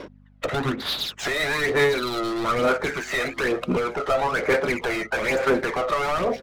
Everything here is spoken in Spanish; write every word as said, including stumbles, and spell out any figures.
Sí, sí, la verdad es que se siente. Ahorita estamos de qué, treinta y tres, treinta y cuatro grados.